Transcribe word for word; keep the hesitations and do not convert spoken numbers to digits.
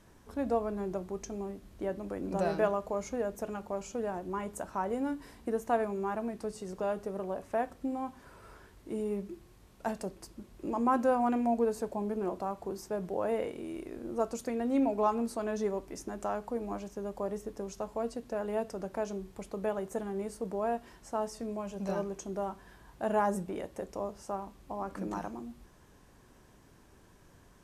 Ali dovoljno je da obučemo jednobojno, da je bela košulja, crna košulja, majica, haljina i da stavimo maramu i to će izgledati vrlo efektno. I eto, mada one mogu da se kombinuju tako sve boje i zato što i na njima uglavnom su one živopisne tako i možete da koristite u šta hoćete, ali eto da kažem, pošto bela i crna nisu boje, sasvim možete odlično da razbijete to sa ovakvim maramama.